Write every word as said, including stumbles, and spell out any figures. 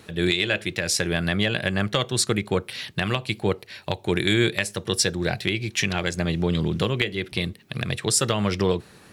ő életvitelszerűen nem, jel- nem tartózkodik ott, nem lakik ott, akkor ő ezt a procedúrát végigcsinálva, ez nem egy bonyolult dolog egyébként, meg nem egy hosszadalmas dolog,